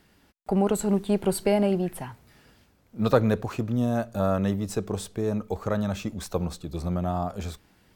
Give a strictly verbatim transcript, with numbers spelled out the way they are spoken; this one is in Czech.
Komu rozhodnutí prospěje nejvíce? No tak nepochybně nejvíce prospěje ochraně naší ústavnosti. To znamená, že